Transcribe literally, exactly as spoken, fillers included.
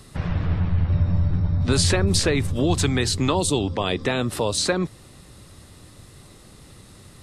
The SemSafe water mist nozzle by Danfoss Sem